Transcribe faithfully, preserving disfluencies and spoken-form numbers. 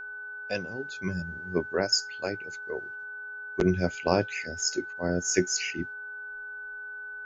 An old man with a breastplate of gold wouldn't have liked just to acquire six sheep.